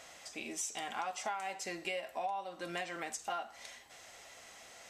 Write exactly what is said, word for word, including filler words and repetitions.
piece, and I'll try to get all of the measurements up